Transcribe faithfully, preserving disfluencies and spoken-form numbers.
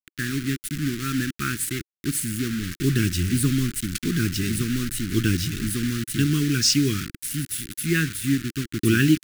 Ils n'aura même pas assez au sixième mois. Ils ont menti. Ils ont menti. Ils ont menti. Si tu as Dieu de ton côté,